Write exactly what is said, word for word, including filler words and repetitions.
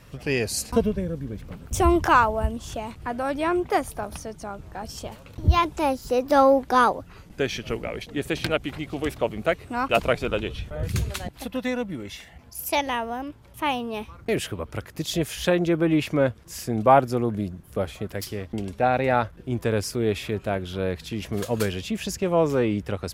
Co to jest? Co tutaj robiłeś, Paweł? Ciągałem się, a Dorian też stał się ciągać się. Ja też się ciągałem. Też się czołgałeś. Jesteście na pikniku wojskowym, tak? No. Dla atrakcji dla dzieci. Co tutaj robiłeś? Strzelałem. Fajnie. Już chyba praktycznie wszędzie byliśmy. Syn bardzo lubi właśnie takie militaria. Interesuje się tak, że chcieliśmy obejrzeć i wszystkie wozy i trochę